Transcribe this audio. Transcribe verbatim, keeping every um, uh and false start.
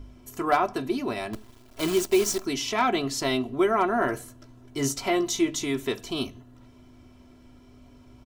throughout the V LAN, and he's basically shouting, saying, where on earth is ten dot two dot two dot fifteen?